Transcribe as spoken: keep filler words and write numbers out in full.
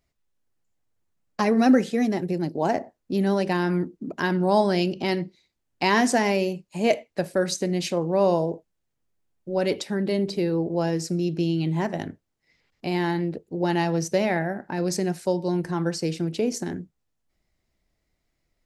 I remember hearing that and being like, what? You know, like I'm, I'm rolling. And as I hit the first initial roll, what it turned into was me being in heaven. And when I was there, I was in a full-blown conversation with Jason.